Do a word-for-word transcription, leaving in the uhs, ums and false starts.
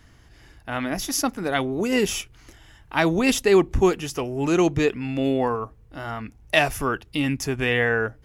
Um, and that's just something that I wish, I wish they would put just a little bit more um, effort into their